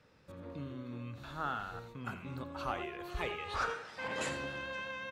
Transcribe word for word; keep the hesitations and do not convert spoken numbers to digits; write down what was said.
Mm, ha, mm, no, hayır, hayır.